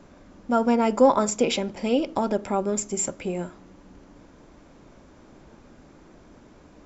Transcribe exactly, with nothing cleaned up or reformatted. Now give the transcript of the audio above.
but when I go on stage and play all the problems disappear